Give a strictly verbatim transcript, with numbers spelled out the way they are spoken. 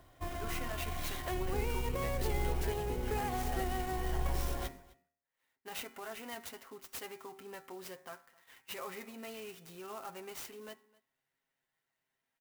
Scena šipce mu nevyhovíme při dohření hranice. Naše poražené předchůdce vykoupíme pouze tak, že oživíme jejich dílo a vymyslíme